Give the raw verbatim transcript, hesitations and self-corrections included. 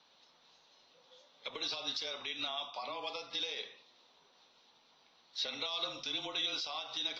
எப்படி சாதிச்சார் அப்படின்னா, பரமபதத்திலே சென்றாலும் திருமுடியில் சாத்தின